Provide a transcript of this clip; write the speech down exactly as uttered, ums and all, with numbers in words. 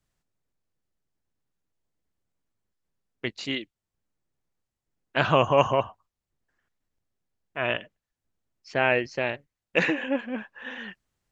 ปิดชีพโอ้โหอ่าใช่ใช่